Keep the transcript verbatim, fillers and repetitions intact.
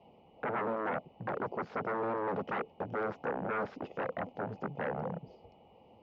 Following that, the equal Superman mitigate against the worst effect of those developments.